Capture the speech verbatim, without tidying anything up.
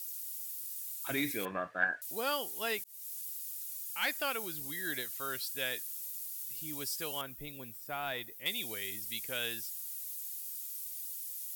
How do you feel about that? Well, like, I thought it was weird at first that he was still on Penguin's side anyways, because